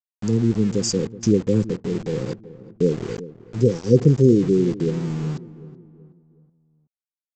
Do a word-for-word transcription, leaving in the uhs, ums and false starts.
not even just uh, geographically, but uh, yeah, I completely agree with you.